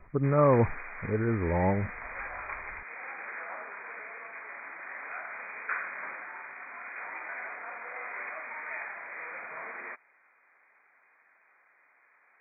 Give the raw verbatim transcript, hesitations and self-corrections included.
But no, it is long.